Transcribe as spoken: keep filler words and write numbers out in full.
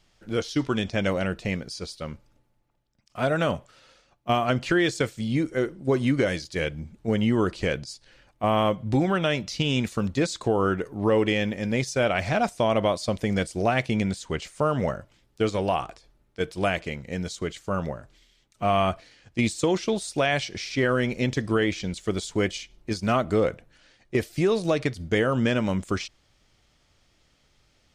the Super Nintendo Entertainment System. I don't know. Uh, I'm curious if you uh, what you guys did when you were kids. Uh, Boomer nineteen from Discord wrote in and they said, I had a thought about something that's lacking in the Switch firmware. There's a lot that's lacking in the Switch firmware. Uh, the social slash sharing integrations for the Switch is not good. It feels like it's bare minimum for sh-